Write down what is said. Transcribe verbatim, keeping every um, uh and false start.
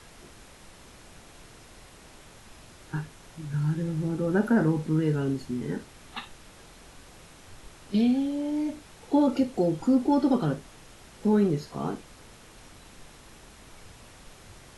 あ、なるほど。だからロープウェイがあるんですね。えー、ここは結構空港とかから遠いんですか？